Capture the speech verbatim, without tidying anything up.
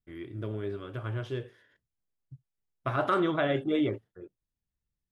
鱼，你懂我意思吗？就好像是把它当牛排来煎也可以。